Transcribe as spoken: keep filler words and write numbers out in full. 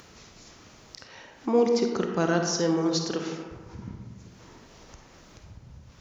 мультик корпорация монстров